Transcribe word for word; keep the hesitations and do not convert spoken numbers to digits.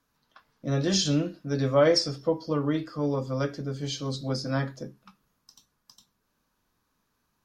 In addition, the device of popular recall of elected officials was enacted.